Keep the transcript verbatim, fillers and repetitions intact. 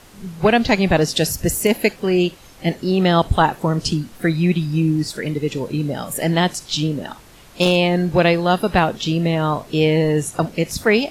what I'm talking about is just specifically an email platform to, for you to use for individual emails, and that's Gmail. And what I love about Gmail is um, it's free.